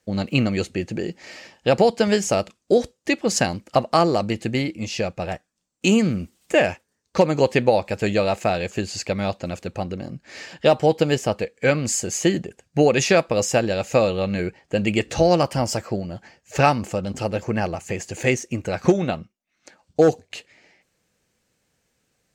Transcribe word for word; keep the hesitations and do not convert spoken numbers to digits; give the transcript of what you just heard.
inom just B två B. Rapporten visar att åttio procent av alla B två B-inköpare inte kommer gå tillbaka till att göra affärer i fysiska möten efter pandemin. Rapporten visar att det är ömsesidigt. Både köpare och säljare föredrar nu den digitala transaktionen framför den traditionella face-to-face-interaktionen. Och